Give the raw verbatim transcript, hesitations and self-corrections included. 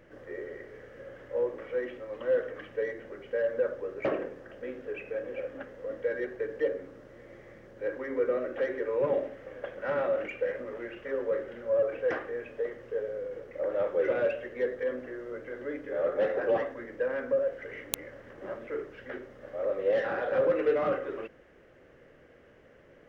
The organization of American states would stand up with us to meet this finish, but that if they didn't, that we would undertake it alone. Now I understand that we're still waiting while the Secretary of State uh, oh, tries to get them to, to agree to it. I think we could dine by attrition here. I'm through. Excuse me. Well, let me ask I, I wouldn't have been honest.